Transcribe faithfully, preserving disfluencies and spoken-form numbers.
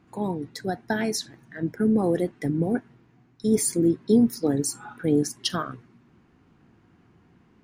gone to advisor and promoted the more easily influenced Prince Chang.